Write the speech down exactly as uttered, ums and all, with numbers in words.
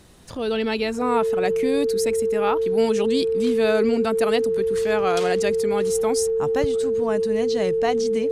Dans les magasins à faire la queue, tout ça, et cetera. Puis bon, aujourd'hui, vive le monde d'Internet, on peut tout faire euh, voilà, directement à distance. Alors pas du tout, pour être honnête, j'avais pas d'idée.